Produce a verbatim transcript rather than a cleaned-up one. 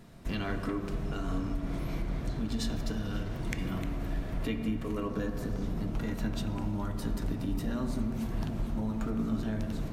In our group, um, we just have to, you know, dig deep a little bit and, and pay attention a little more to, to the details, and we'll improve in those areas.